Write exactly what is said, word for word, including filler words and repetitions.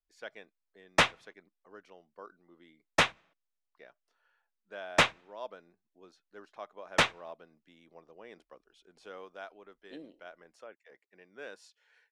second in the second original Burton movie, yeah, that Robin was, there was talk about having Robin be one of the Wayans brothers, and so that would have been mm. Batman's sidekick. And in this,